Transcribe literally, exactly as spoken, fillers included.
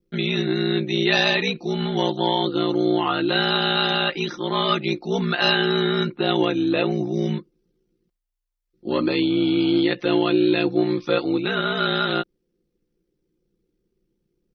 من دياركم وظاهروا على إخراجكم أن تولوهم ومن يتولهم فأولئك